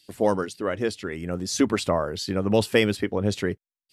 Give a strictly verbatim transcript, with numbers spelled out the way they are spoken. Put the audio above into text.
performers throughout history, you know, these superstars, you know, the most famous people in history.